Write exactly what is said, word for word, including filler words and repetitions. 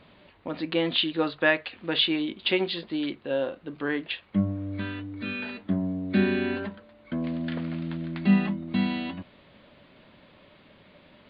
Once again, she goes back, but she changes the, the, the bridge.